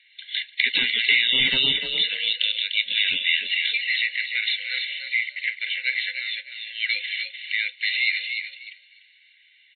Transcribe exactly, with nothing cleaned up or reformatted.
¿Qué tal? Oído un poco se lo noto aquí para la audiencia. Excelentes personas, este personaje llamado Moro, me ha pedido.